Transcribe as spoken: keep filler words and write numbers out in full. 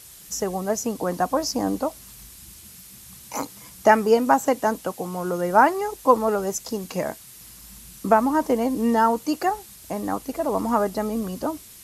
segundo el cincuenta por ciento. También va a ser tanto como lo de baño como lo de skincare. Vamos a tener náutica. En náutica lo vamos a ver ya mismito.